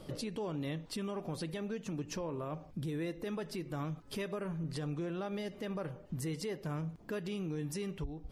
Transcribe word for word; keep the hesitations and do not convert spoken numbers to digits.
Chitone, Chinor Consa Jamgu Chumbuchola, Give Temba Chitang, Keber, Jamgu Lame Tember, Zejetang, Kading Gunzintu,